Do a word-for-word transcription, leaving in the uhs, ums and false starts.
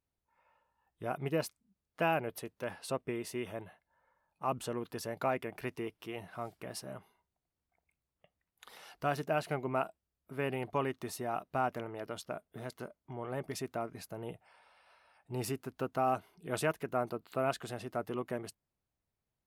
Ja miten tämä nyt sitten sopii siihen absoluuttiseen kaiken kritiikkiin hankkeeseen? Tai sitten äsken, kun mä vedin poliittisia päätelmiä tuosta yhdestä mun lempisitaatista, niin, niin sitten tota, jos jatketaan tuon äskeisen sitaatin lukemista